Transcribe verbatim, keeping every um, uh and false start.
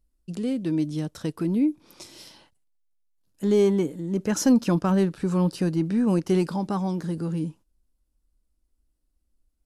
de médias très connus. Les, les, les personnes qui ont parlé le plus volontiers au début ont été les grands-parents de Grégory.